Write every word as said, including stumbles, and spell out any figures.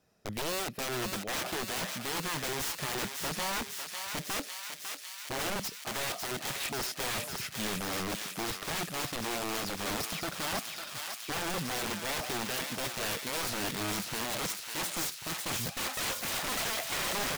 Wie wenn The Walking Dead wäre, wenn es keine Predator hätte und aber ein Action-Stealth-Spiel wäre, wo es keine großen so, so realistische Kraft und weil The Walking Dead doch ja eher so ein Thema ist, ist es praktisch